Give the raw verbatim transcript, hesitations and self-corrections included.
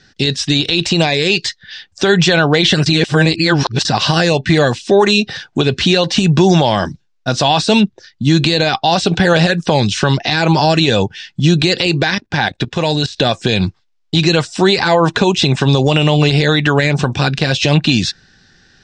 It's the eighteen i eight, third generation It's a Ohio P R forty with a P L T boom arm. That's awesome. You get an awesome pair of headphones from Adam Audio. You get a backpack to put all this stuff in. You get a free hour of coaching from the one and only Harry Duran from Podcast Junkies.